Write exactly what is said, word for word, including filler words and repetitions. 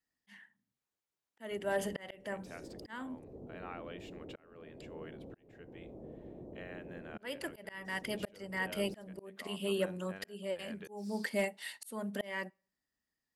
हरिद्वार से डायरेक्ट आप fantastic film, Annihilation, which I really enjoyed. It's pretty trippy. And then uh, वही तो केदारनाथ है, बद्रीनाथ है, गंगोत्री है, यमुनोत्री है, गोमुख है, सोनप्रयाग